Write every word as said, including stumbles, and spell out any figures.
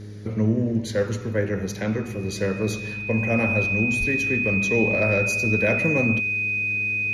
No service provider has tendered for the service. Buncrana has no street sweeping, so uh, it's to the detriment